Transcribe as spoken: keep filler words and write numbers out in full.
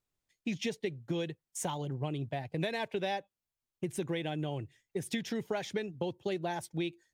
He's just a good, solid running back. And then after that, it's a great unknown. It's two true freshmen, both played last week.